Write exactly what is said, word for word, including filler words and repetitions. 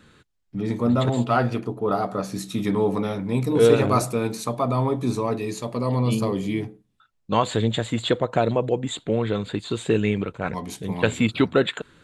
De vez em quando A dá gente ass- vontade de procurar pra assistir de novo, né? Nem que não seja Aham, bastante, só pra dar um episódio aí, só pra dar uma sim, sim. nostalgia. Nossa, a gente assistia pra caramba Bob Esponja, não sei se você lembra, cara. Bob A gente Esponja, assistiu cara. praticamente